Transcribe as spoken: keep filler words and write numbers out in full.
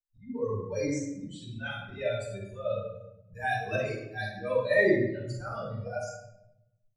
you are wasted. You should not be out to the club that late at your age. I'm telling you, that's